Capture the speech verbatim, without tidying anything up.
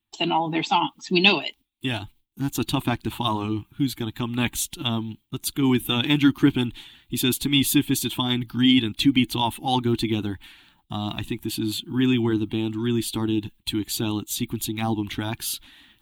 in all of their songs. We know it. Yeah, that's a tough act to follow. Who's going to come next? Um, let's go with uh, Andrew Crippen. He says, to me, Sid Fisted Fine, Greed, and Two Beats Off all go together. Uh, I think this is really where the band really started to excel at sequencing album tracks.